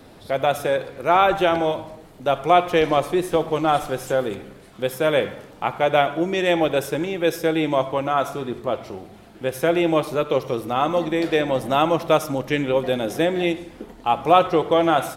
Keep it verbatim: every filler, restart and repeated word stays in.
kada se rađamo da plačemo, a svi se oko nas veseli, vesele. A kada umiremo da se mi veselimo ako nas ljudi plaču. Veselimo se zato što znamo gdje idemo, znamo šta smo učinili ovdje na zemlji, a plaču oko nas